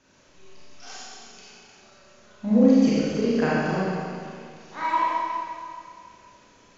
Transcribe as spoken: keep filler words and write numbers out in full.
мультик три кота